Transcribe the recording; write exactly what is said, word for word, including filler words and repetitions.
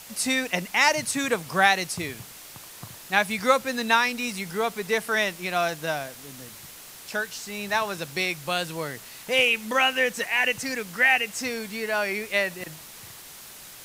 an attitude of gratitude. Now, if you grew up in the nineties, you grew up a different, you know, the, the church scene, that was a big buzzword. Hey, brother, it's an attitude of gratitude, you know, and, and